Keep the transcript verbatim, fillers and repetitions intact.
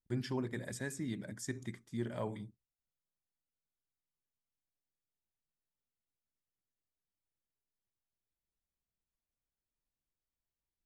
بين شغلك الاساسي يبقى كسبت كتير قوي.